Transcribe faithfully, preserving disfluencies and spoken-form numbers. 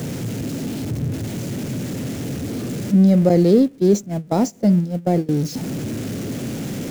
Не болей, песня Баста «Не болей».